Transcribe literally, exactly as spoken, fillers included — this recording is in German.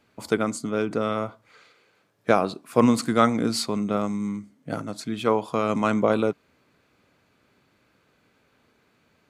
auf der ganzen Welt äh, ja, von uns gegangen ist und ähm, ja, natürlich auch äh, mein Beileid.